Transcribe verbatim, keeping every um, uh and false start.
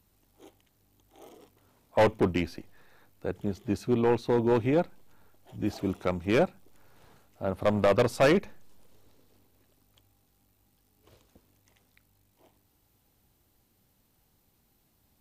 output D C. That means this will also go here, this will come here, and from the other side